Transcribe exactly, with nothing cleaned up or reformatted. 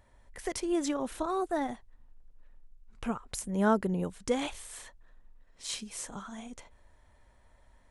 that he is your father. Perhaps in the agony of death, she sighed.